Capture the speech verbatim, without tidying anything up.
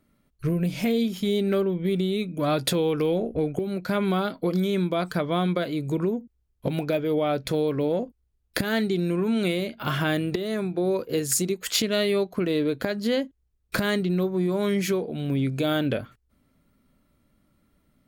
ruri haihi n'orubiri rwa Tooro ogw'Omukama Onyimba Kabamba Iguru omugabe wa Tooro, kandi ni rumwe aha ndembo eziri kukirayo kureebeka gye kandi n'obuyonjo omu Uganda.